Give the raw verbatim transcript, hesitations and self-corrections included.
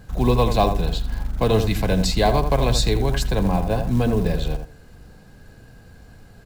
color dels altres, però es diferenciava per la seva extremada menudesa.